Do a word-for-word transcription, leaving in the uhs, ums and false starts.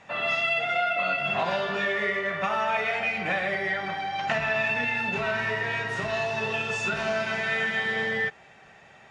But call me by any name, anyway, it's all the same.